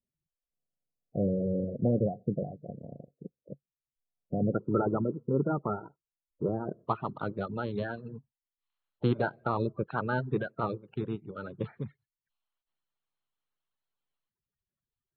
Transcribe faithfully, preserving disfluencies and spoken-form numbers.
eh, moderasi beragama. Gitu. Nah, moderasi beragama itu sebenarnya apa? Ya, paham agama yang tidak terlalu ke kanan, tidak terlalu ke kiri, gimana aja.